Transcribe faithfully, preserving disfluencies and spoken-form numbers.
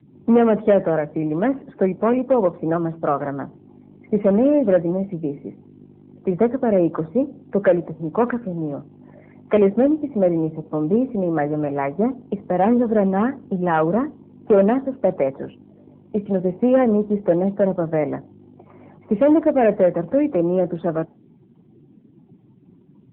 Μια ματιά τώρα, φίλοι μας, στο υπόλοιπο απόψινό μας πρόγραμμα. Στις εννέα βραδινές ειδήσεις. Στις δέκα παρά είκοσι, το καλλιτεχνικό καφενείο. Καλεσμένοι της σημερινής εκπομπής είναι η Μάγια Μελάγια, η Σπεράνζα Βρανά, η Λάουρα και ο Νάσος Πατέτσος. Η σκηνοθεσία ανήκει στον Νέστορα Παβέλα. Στις έντεκα παρά τέταρτο η ταινία του Σαββατού.